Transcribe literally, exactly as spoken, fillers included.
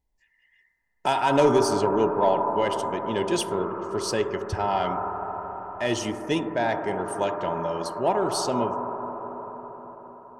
I, I know this is a real broad question, but you know, just for, for sake of time, as you think back and reflect on those, what are some of